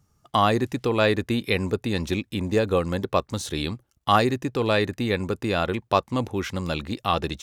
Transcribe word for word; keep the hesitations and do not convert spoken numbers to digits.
ആയിരത്തി തൊള്ളായിരത്തി എൺപത്തിയഞ്ചിൽ India government പത്മശ്രീയും ആയിരത്തി തൊള്ളായിരത്തി എൺപത്തിയാറിൽ പത്മഭൂഷണും നൽകി ആദരിച്ചു.